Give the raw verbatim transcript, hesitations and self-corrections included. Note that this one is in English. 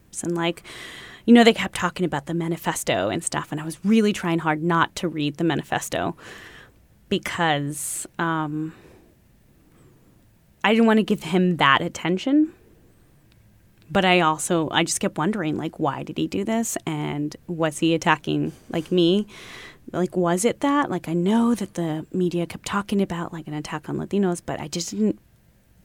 And like, you know, they kept talking about the manifesto and stuff, and I was really trying hard not to read the manifesto because um, I didn't want to give him that attention. But I also, I just kept wondering, like, why did he do this? And was he attacking, like, me? Like, was it that? Like, I know that the media kept talking about, like, an attack on Latinos, but I just didn't